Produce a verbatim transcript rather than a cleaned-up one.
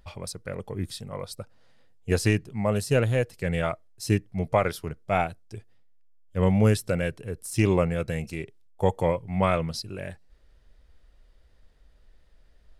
vahva se pelko yksinolosta. Ja sit mä olin siellä hetken ja sit mun parisuhde päättyi. Ja mä muistan, että et silloin jotenkin koko maailma silleen